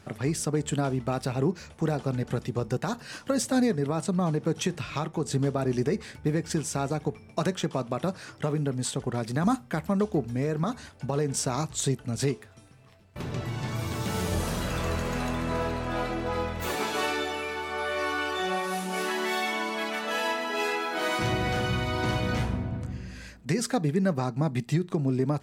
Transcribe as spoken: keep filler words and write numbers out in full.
भई सबै चुनावी बाचाहरू पूरा गर्ने प्रतिबद्धता र स्थानीय निर्वाचनमा अनपेक्षित हारको जिम्मेवारी लिँदै विवेकशील साझाको अध्यक्ष पदबाट रविन्द्र मिश्रको राजीनामा, काठमाडौँको मेयरमा बलेन शाह जित नजिक। देशका विभिन्न भागमा विद्युतको मूल्यमा